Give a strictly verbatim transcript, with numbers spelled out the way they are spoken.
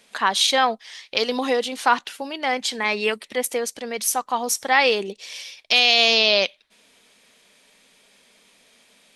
caixão, ele morreu de infarto fulminante, né? E eu que prestei os primeiros socorros para ele. É,